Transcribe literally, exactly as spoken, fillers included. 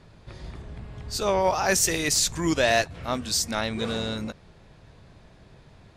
So I say screw that. I'm just not even gonna